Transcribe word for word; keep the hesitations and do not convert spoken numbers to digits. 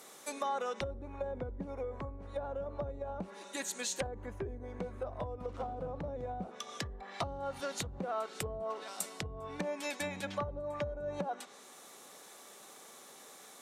Arada dinleme yüreğim yaramaya, geçmişteki sevgimize ol karamaya. Ağzı açıp yatma, beni benim anılara yat.